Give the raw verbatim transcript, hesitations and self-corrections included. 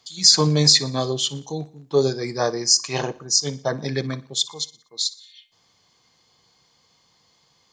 Aquí son mencionados un conjunto de deidades que representan elementos cósmicos.